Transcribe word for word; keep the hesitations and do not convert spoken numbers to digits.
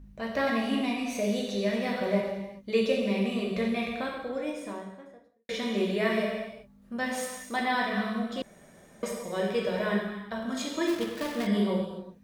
पता नहीं मैंने सही किया या गलत, लेकिन मैंने इंटरनेट का पूरे साल का सब्सक्रिप्शन ले लिया है। बस मना रहा हूँ कि इस कॉल के दौरान अब मुझे कोई दिक्कत नहीं हो।